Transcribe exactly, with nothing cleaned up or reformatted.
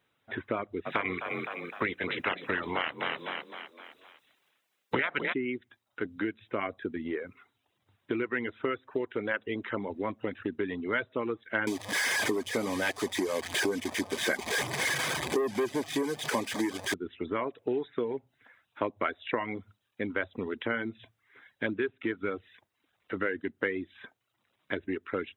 to start with some brief introductory remarks. We have achieved a good start to the year, delivering a first quarter net income of one point three billion U S dollars and a return on equity of two hundred two percent. All business units contributed to this result, also helped by strong investment returns, and this gives us a very good base as we approach